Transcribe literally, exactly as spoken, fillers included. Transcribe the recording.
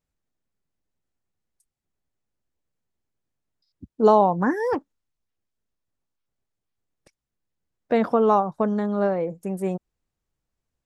หล่อมากเป็นคนหล่อคนหนึ่งเลยจริง